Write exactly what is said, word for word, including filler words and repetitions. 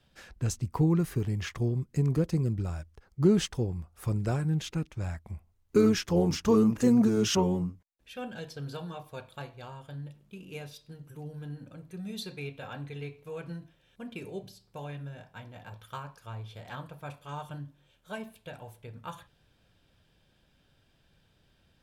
dass die Kohle für den Strom in Göttingen bleibt. Göstrom von deinen Stadtwerken. Östrom strömt in Göschon. Schon als im Sommer vor drei Jahren die ersten Blumen- und Gemüsebeete angelegt wurden und die Obstbäume eine ertragreiche Ernte versprachen, reifte auf dem achten